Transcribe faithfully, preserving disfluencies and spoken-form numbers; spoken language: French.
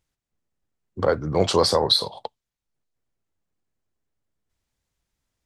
Bah, dedans, tu vois, ça ressort.